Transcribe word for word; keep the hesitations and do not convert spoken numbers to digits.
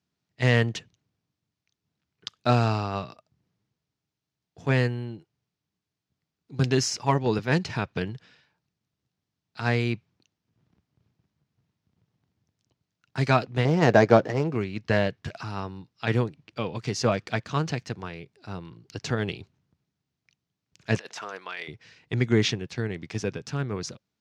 And uh, when when this horrible event happened, I I got mad. I got angry that um, I don't. Oh, okay. So I I contacted my um, attorney at the time, my immigration attorney, because at the time I was